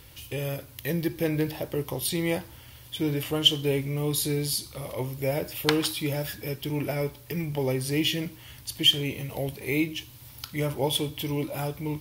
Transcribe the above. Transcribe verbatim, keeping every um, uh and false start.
uh, independent hypercalcemia. So the differential diagnosis uh, of that, first you have uh, to rule out embolization, especially in old age. You have also to rule out